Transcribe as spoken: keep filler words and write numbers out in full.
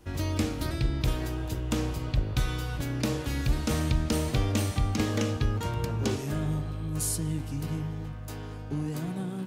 Uyan sevgilim, uyan